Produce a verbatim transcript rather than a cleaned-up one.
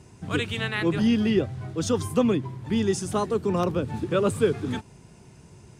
وريكينا انا عندي وبي ليا وشوف صدمني بي لي شي ساعه يكون هربان يلا سير